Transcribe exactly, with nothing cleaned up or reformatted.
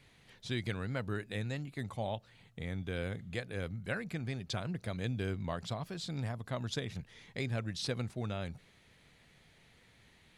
So you can remember it, and then you can call and uh, get a very convenient time to come into Mark's office and have a conversation. eight hundred, seven four nine